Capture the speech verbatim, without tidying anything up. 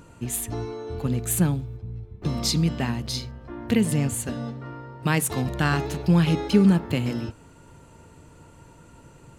Conexão, intimidade, presença, mais contato com arrepio na pele.